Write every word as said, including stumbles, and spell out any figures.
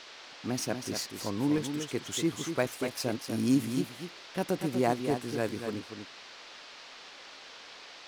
μέσα από τις φωνούλες τους και τους ήχους που έφτιαξαν οι ίδιοι κατά τη διάρκεια της ραδιοφωνικής.